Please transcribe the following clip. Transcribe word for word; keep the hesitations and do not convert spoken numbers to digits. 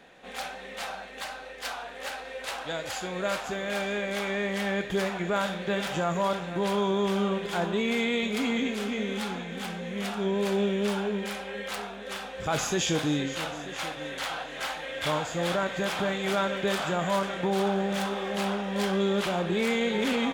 گر صورت پیوند جهان بود علی بود. خسته شدی تا صورت پیوند جهان بود علی